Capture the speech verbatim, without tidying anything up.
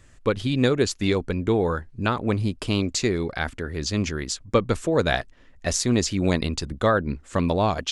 But he noticed the open door not when he came to after his injuries, but before that, as soon as he went into the garden from the lodge.